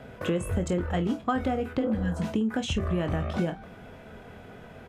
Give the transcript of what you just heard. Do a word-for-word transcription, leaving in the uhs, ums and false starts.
Actress सजल अली और director Nawazuddin का शुक्रिया अदा किया।